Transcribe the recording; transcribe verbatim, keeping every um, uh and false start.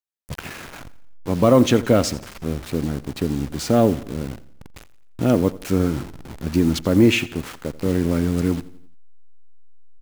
Барон Черкасов все на эту тему написал. А вот один из помещиков, который ловил рыбу.